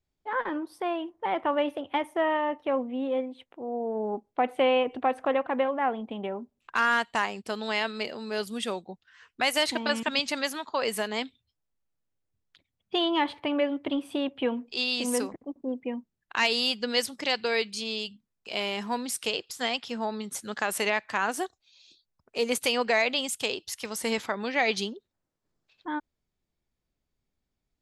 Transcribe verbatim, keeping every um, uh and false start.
Ah, não sei. É, talvez sim. Essa que eu vi, ele, tipo, pode ser. Tu pode escolher o cabelo dela, entendeu? Ah, tá. Então não é a me- o mesmo jogo. Mas eu acho que é É. basicamente a mesma coisa, né? Sim, acho que tem o mesmo princípio. Tem o mesmo Isso. princípio. Aí, do mesmo criador de é, Homescapes, né? Que Home, no caso, seria a casa. Eles têm o Gardenscapes, que você reforma o jardim. Ah,